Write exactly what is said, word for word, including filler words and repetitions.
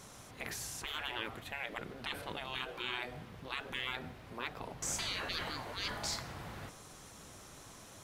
exciting opportunity, but definitely led by, led by Michael.